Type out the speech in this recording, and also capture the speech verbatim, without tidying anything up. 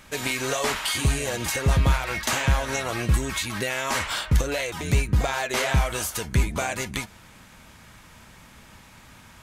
Be low key until I'm out of town, then I'm Gucci down. Pull that big body out, it's the big body, big